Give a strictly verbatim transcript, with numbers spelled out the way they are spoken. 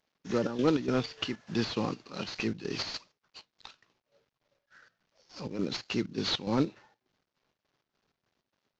But I'm gonna just skip this one. I'll skip this. I'm gonna skip this one.